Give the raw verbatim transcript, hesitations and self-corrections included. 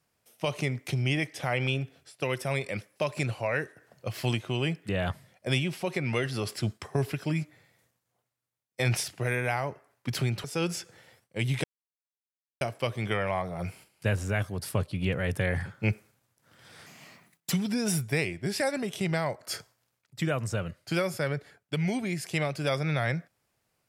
fucking comedic timing, storytelling, and fucking heart of Fooly Cooly. Yeah. And then you fucking merge those two perfectly and spread it out between episodes, and you got, got fucking Gurren Lagann. That's exactly what the fuck you get right there. To this day, this anime came out two thousand seven. two thousand seven. The movies came out in two thousand nine.